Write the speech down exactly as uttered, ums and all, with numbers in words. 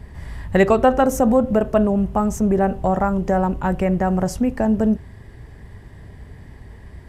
Helikopter tersebut berpenumpang sembilan orang dalam agenda meresmikan bendera